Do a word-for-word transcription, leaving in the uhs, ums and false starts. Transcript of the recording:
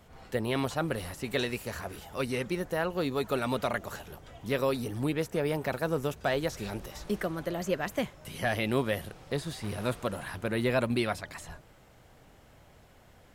Teníamos hambre, así que le dije a Javi, oye, pídete algo y voy con la moto a recogerlo. Llego y el muy bestia había encargado dos paellas gigantes. ¿Y cómo te las llevaste? Tía, en Uber. Eso sí, a dos por hora, pero llegaron vivas a casa.